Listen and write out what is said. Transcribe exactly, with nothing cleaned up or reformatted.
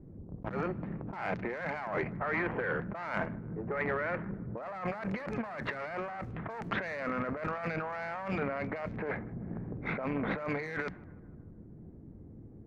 Hi, Pierre. Howie. How are you, sir? Fine. Enjoying your rest? Well, I'm not getting much. I've had a lot of folks in, and I've been running around, and I got uh, some some here to